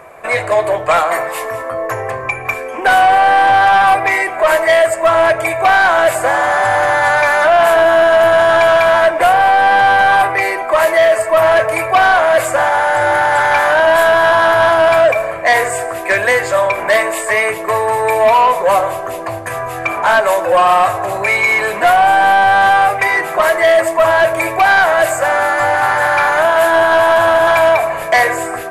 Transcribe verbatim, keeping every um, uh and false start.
Quand on parle, non, mais quoi n'est-ce quoi qui quoi ça? Non, mais quoi n'est-ce quoi qui quoi ça? Est-ce que les gens naissent égaux en droit à l'endroit où ils n'ont mais quoi n'est-ce quoi qui quoi ça?